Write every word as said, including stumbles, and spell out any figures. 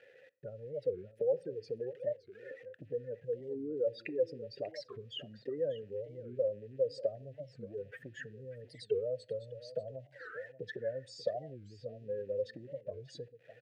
Der er nogen, der forestiller sig lidt, at i den her periode, der sker sådan en slags konsolidering, hvor mindre og mindre stammer, de fusionerer til større og større stammer. Der skal være en sammenhæng, ligesom hvad der skete i Bangse,